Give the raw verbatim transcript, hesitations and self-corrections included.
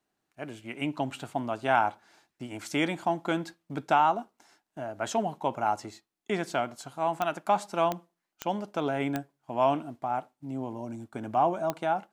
Hè, dus je inkomsten van dat jaar die investering gewoon kunt betalen. Uh, bij sommige corporaties is het zo dat ze gewoon vanuit de kasstroom, zonder te lenen, gewoon een paar nieuwe woningen kunnen bouwen elk jaar.